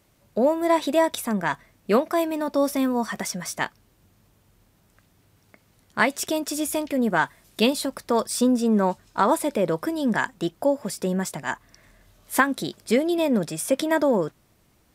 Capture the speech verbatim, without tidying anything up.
大村秀明さんがよんかいめの当選を果たしました。愛知県知事選挙には現職と新人の合わせてろくにんが立候補していましたが、さんきじゅうにねんの実績などを